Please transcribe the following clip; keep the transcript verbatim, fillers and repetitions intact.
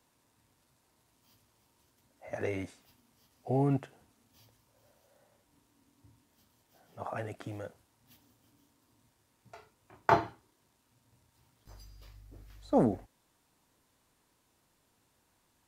Herrlich. Und noch eine Kieme. So.